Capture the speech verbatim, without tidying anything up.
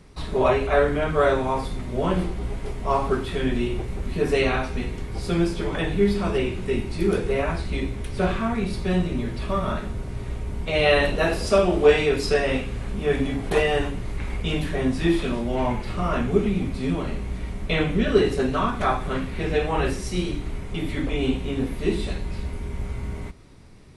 Well, I, I remember I lost one opportunity because they asked me, so Mister and here's how they, they do it. They ask you, so how are you spending your time? And that's a subtle way of saying, you know, you've been in transition a long time. What are you doing? And really, it's a knockout punch because they want to see if you're being inefficient.